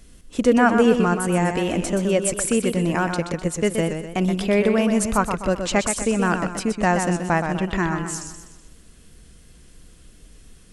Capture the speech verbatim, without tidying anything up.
He did not leave Maudsley Abbey until he had succeeded in the object of his visit, and he carried away in his pocketbook checks to the amount of two thousand five hundred pounds.